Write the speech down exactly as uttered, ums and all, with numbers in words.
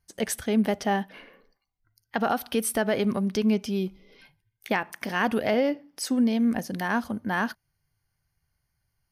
Extremwetter. Aber oft geht es dabei eben um Dinge, die ja graduell zunehmen, also nach und nach.